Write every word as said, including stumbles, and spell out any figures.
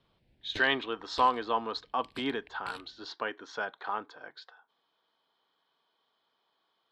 Strangely, the song is almost upbeat at times, despite the sad context.